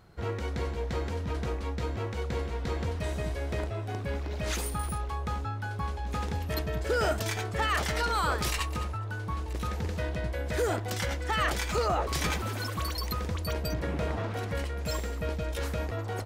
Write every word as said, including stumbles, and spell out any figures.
Ha! Come on!